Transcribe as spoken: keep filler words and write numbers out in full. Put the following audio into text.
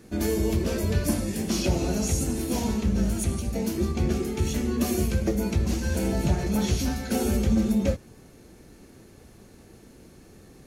Chora sanfona que tem o teu gemido, vai machucando.